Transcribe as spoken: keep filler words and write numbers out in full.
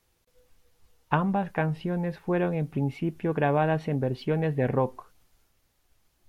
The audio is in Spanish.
Ambas canciones fueron en principio grabadas en versiones de rock.